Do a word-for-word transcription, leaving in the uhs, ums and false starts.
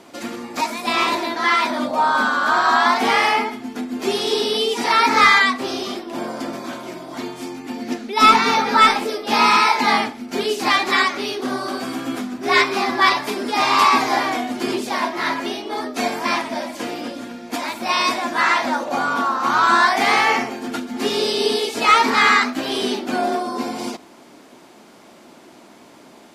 Standing by the water, we shall not be moved. Black and white together, we shall not be moved. Black and white together, we shall not be moved. Just like a tree that's standing by the water, we shall not be moved.